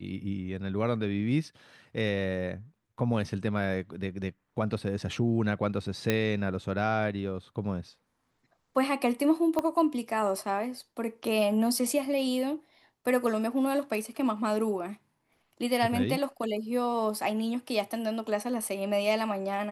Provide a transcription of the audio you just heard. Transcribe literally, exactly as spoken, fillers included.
y, y en el lugar donde vivís, eh, ¿cómo es el tema de, de- de cuánto se desayuna, cuánto se cena, los horarios? ¿Cómo es? Pues acá el tema es un poco complicado, ¿sabes? Porque no sé si has leído, pero Colombia es uno de los países que más madruga. Literalmente Ok. los colegios, hay niños que ya están dando clases a las seis y media de la mañana.